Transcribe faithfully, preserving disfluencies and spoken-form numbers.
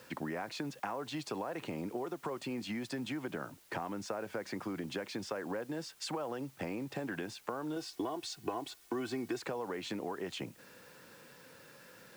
reactions, allergies to lidocaine, or the proteins used in Juvederm. Common side effects include injection site redness, swelling, pain, tenderness, firmness, lumps, bumps, bruising, discoloration, or itching.